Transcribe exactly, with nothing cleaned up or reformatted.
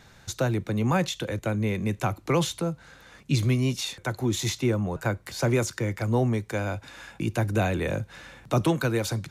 Стали понимать, что это не, не так просто изменить такую систему, как советская экономика и так далее. Потом, когда я в Санкт-Петербурге